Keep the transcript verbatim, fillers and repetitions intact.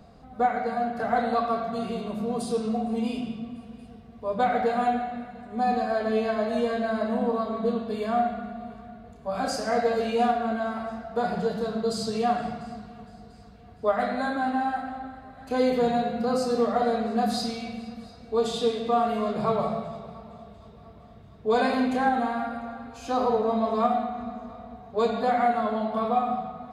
بعد أن تعلقت به نفوس المؤمنين، وبعد أن ملأ ليالينا نورا بالقيام، وأسعد أيامنا بهجة بالصيام، وعلمنا كيف ننتصر على النفس والشيطان والهوى. ولئن كان شهر رمضان ودعنا وانقضى